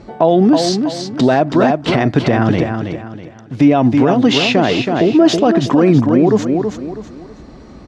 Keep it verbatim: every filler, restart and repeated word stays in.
Ulmus glabra Camperdowni. The umbrella shape, almost like a green waterfall.